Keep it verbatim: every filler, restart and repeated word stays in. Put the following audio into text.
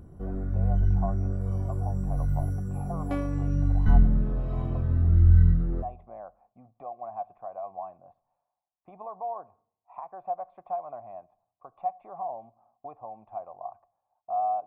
They are the target of home title fraud. It's a terrible situation. If it happens to you, it's a complete nightmare. You don't want to have to try to unwind this. People are bored. Hackers have extra time on their hands. Protect your home with Home Title Lock. Uh,